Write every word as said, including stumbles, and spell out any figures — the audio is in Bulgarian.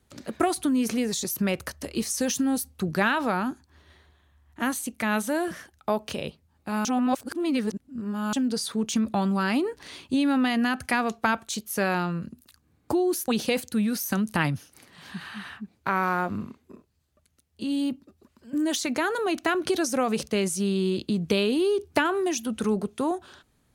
просто не излизаше сметката. И всъщност тогава аз си казах, окей, можем да случим онлайн. И имаме една такава папчица Cool, we have to use some time. А, и на шега на майтам ги разрових тези идеи. Там, между другото,